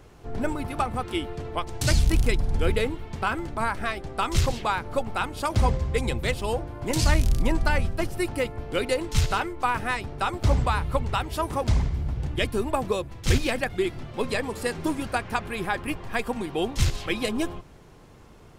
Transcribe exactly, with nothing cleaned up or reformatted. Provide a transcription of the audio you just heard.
năm mươi tiểu bang Hoa Kỳ hoặc text ticket gửi đến tám ba hai tám không ba không tám sáu không để nhận vé số. Nhanh tay, nhanh tay, text ticket gửi đến tám ba hai tám không ba không tám sáu không. Giải thưởng bao gồm bảy giải đặc biệt, mỗi giải một xe Toyota Camry Hybrid hai không một bốn, bảy giải nhất